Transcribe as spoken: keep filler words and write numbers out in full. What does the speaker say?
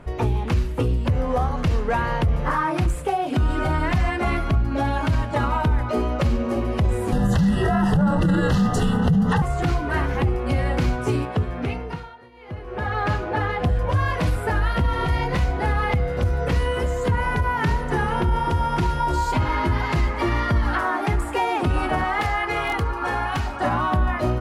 and feel alright. I am skating in the dark. Since gravity, electromagnetic, mingle in my mind. What a silent night through shadows. Shadow. I am skating in the dark.